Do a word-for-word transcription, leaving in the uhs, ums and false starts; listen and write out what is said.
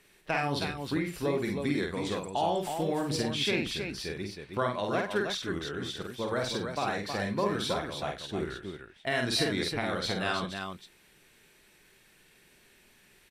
Thousands free-floating vehicles of all forms and shapes in the city, from electric scooters to fluorescent bikes and motorcycle-like scooters. And the city of Paris announced